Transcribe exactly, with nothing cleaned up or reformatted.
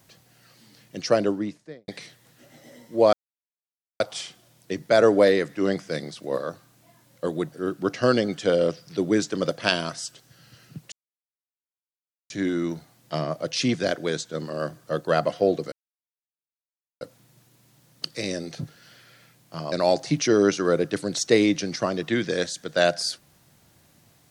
and trying to rethink what a better way of doing things were, or, would, or returning to the wisdom of the past to uh, achieve that wisdom or, or grab a hold of it. And, uh, and all teachers are at a different stage in trying to do this, but that's